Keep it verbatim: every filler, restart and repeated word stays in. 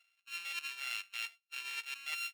You may be right, but it, it must